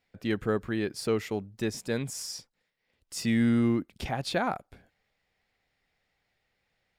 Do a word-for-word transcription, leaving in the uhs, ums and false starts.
the appropriate social distance to catch up.